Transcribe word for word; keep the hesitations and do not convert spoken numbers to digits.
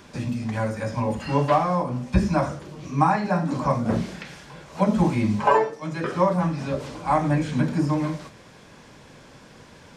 dass ich in diesem Jahr das erste Mal auf Tour war und bis nach Mailand gekommen bin und Turin. Und selbst dort haben diese armen Menschen mitgesungen.